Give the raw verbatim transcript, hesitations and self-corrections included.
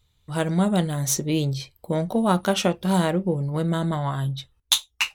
harimu abanansi baingi kwonka owakashatu aharibo niwe maama wangye.